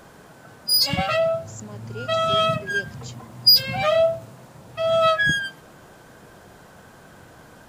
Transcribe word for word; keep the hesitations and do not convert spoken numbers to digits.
Смотреть фильм «Легче».